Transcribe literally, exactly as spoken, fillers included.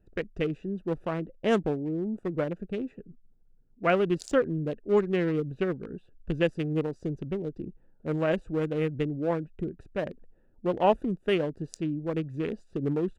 expectations will find ample room for gratification. While it is certain that ordinary observers, possessing little sensibility, unless where they have been warned to expect, will often fail to see what exists in the most